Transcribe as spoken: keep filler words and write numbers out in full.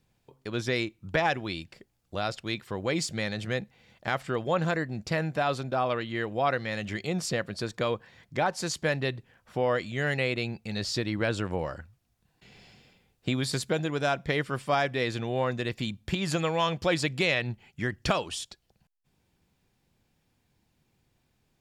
It was a bad week last week for waste management after a one hundred ten thousand dollars a year water manager in San Francisco got suspended for urinating in a city reservoir. He was suspended without pay for five days and warned that if he pees in the wrong place again, you're toast.